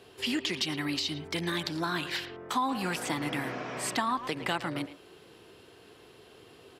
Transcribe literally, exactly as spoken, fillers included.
Future generation denied life. Call your senator. Stop the government.